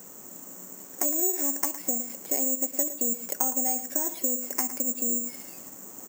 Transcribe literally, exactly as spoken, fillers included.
I didn't have access to any facilities to organize grassroots activities.